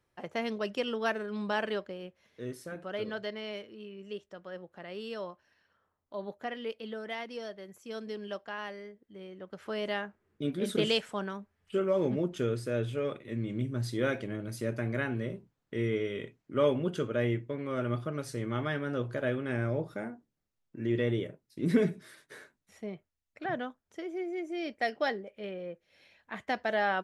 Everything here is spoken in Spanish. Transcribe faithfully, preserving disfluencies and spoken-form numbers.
Estás en cualquier lugar, en un barrio que, y por ahí no Exacto. tenés, y listo, podés buscar ahí, o, o buscar el, el horario de atención de un local, de lo que fuera, el Incluso yo, teléfono. yo lo hago mucho, o sea, yo en mi misma ciudad, que no es una ciudad tan grande, eh, lo hago mucho por ahí. Pongo, a lo mejor, no sé, mi mamá me manda a buscar alguna hoja, librería, ¿sí? Sí, claro, sí, sí, sí, sí, tal cual. Eh, hasta para